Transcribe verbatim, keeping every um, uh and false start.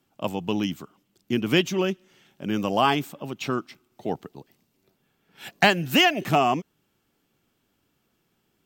of a believer, individually and in the life of a church corporately. And then come